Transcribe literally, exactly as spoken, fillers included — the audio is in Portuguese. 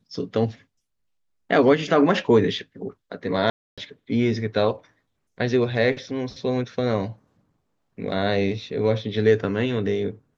Sou tão... É, eu gosto de estudar algumas coisas, tipo matemática, física e tal, mas o resto não sou muito fã, não. Mas eu gosto de ler também, eu leio.